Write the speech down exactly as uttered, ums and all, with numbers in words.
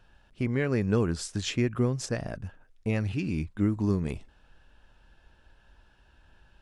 He merely noticed that she had grown sad, and he grew gloomy.